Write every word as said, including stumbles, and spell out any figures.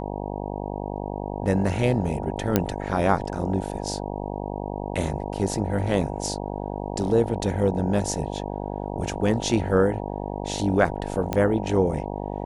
Then the handmaid returned to Hayat al-Nufus, and, kissing her hands, delivered to her the message, which when she heard, she wept for very joy,